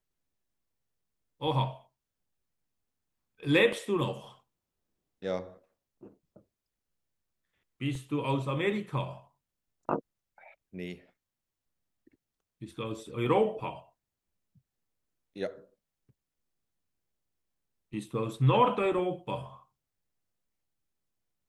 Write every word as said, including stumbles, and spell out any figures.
Oha. Lebst du noch? Ja. Bist du aus Amerika? Nee. Bist du aus Europa? Ja. Bist du aus Nordeuropa?